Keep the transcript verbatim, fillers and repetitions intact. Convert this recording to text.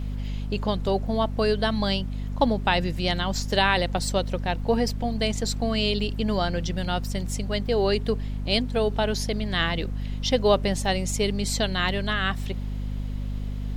E contou com o apoio da mãe. Como o pai vivia na Austrália, passou a trocar correspondências com ele e no ano de mil novecentos e cinquenta e oito entrou para o seminário. Chegou a pensar em ser missionário na África.